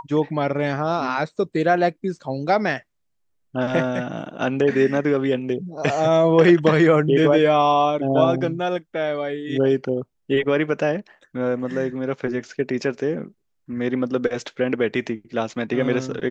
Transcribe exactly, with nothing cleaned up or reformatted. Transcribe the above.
Joke मार रहे हैं, हाँ आज तो तेरा लेग पीस खाऊंगा मैं। हाँ, अंडे देना तू अभी अंडे। आ, वही वही एक अंडे बार, दे यार, बहुत हाँ, गंदा लगता है भाई। वही तो। एक बार ही पता है, अ, मतलब एक मेरा फिजिक्स के टीचर थे, मेरी मतलब बेस्ट फ्रेंड बैठी थी क्लास में, ठीक है, मेरे स- हम्म। एक